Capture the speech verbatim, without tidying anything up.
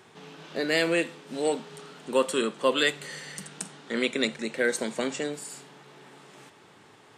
And then we will go to the public and we can declare some functions.